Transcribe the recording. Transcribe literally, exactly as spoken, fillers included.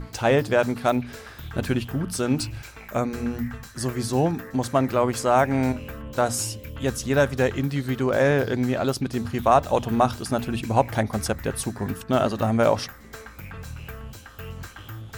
geteilt werden kann, natürlich gut sind. Ähm, sowieso muss man, glaube ich, sagen, dass jetzt jeder wieder individuell irgendwie alles mit dem Privatauto macht, ist natürlich überhaupt kein Konzept der Zukunft, ne? Also da haben wir auch